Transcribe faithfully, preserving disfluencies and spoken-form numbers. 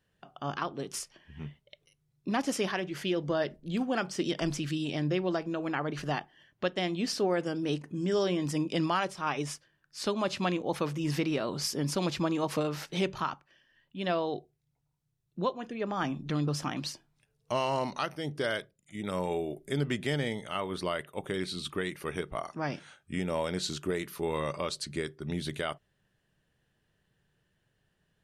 uh, outlets. Mm-hmm. Not to say how did you feel, but you went up to M T V and they were like, no, we're not ready for that. But then you saw them make millions and, and monetize so much money off of these videos and so much money off of hip hop. You know, what went through your mind during those times? Um, I think that, you know, in the beginning, I was like, okay, this is great for hip hop. Right. You know, and this is great for us to get the music out.